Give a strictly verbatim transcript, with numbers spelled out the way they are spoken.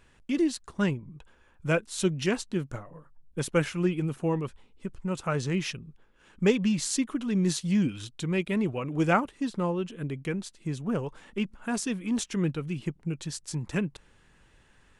It is claimed that suggestive power, especially in the form of hypnotization, may be secretly misused to make anyone, without his knowledge and against his will, a passive instrument of the hypnotist's intent.